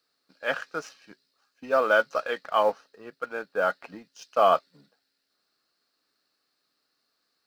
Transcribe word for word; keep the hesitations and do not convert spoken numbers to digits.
Ein echtes Vierländereck auf Ebene der Gliedstaaten.